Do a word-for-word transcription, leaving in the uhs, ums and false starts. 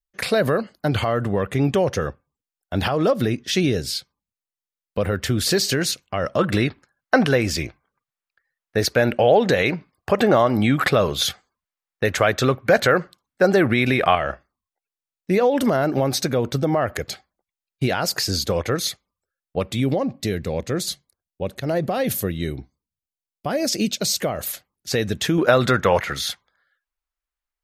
clever and hard-working daughter, and how lovely she is. But her two sisters are ugly and lazy. They spend all day putting on new clothes. They try to look better than they really are. The old man wants to go to the market. He asks his daughters, "What do you want, dear daughters? What can I buy for you?" "Buy us each a scarf," say the two elder daughters.